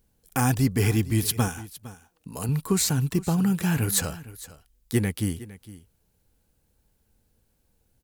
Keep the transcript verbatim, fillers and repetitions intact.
आँधी बेहरी बीचमा मनको शान्ति पाउन गाह्रो छ, किनकि